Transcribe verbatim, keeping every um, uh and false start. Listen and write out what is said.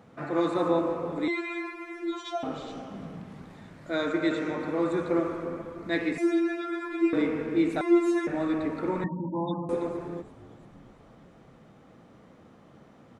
Kroz ovo vrijeme vidjet ćemo kroz jutro neki i sad moliti kruničnu Gospodu.